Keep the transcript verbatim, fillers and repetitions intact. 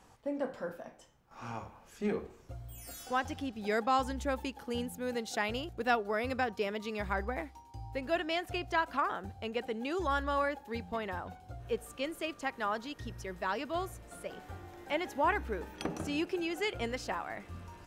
I think they're perfect. Oh, phew. Want to keep your balls and trophy clean, smooth, and shiny without worrying about damaging your hardware? Then go to manscaped dot com and get the new Lawnmower three point oh. Its skin-safe technology keeps your valuables safe. And it's waterproof, so you can use it in the shower.